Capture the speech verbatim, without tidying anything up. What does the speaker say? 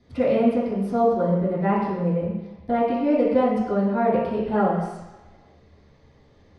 Anzac and Sulzwa had been evacuated, but I could hear the guns going hard at Cape Helles.